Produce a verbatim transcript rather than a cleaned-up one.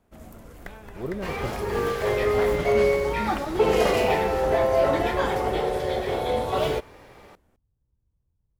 ஒரு